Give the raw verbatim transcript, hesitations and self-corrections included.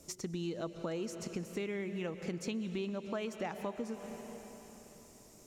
to be a place to consider, you know, continue being a place that focuses